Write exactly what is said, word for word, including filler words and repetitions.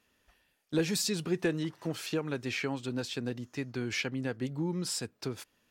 La justice britannique confirme la déchéance de nationalité de Shamina Begum. Cette